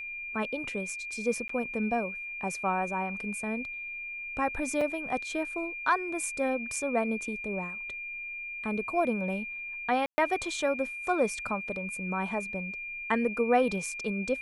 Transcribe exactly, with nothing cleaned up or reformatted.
my interest to disappoint them both, as far as I am concerned, by preserving a cheerful, undisturbed serenity throughout, and accordingly I endeavour to show the fullest confidence in my husband, and the greatest indifference